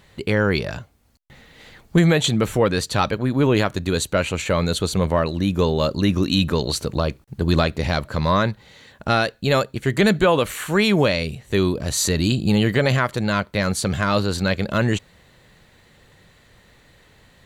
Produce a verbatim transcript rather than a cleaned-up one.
area. We've mentioned before this topic, we really have to do a special show on this with some of our legal uh, legal eagles that like that we like to have come on. Uh, you know, if you're going to build a freeway through a city, you know, you're going to have to knock down some houses, and I can understand.